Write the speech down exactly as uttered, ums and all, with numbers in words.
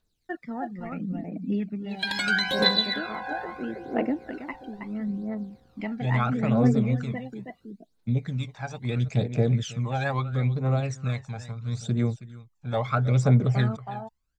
الكوارع يعني هي بال جنب الأكل يعني يعني جنب يعني الأكل عارفة أنا قصدي، الأساسي ممكن ممكن دي تتحسب يعني ك... ك مش بنقول عليها وجبة، ممكن نقول عليها سناك مثلا في نص اليوم، لو حد مثلا بيروح اه